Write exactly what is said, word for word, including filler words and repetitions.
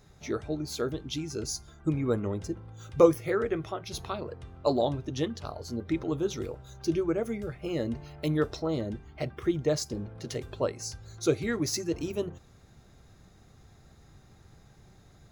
to your holy servant Jesus, whom you anointed, both Herod and Pontius Pilate, along with the Gentiles and the people of Israel, to do whatever your hand and your plan had predestined to take place. So here we see that even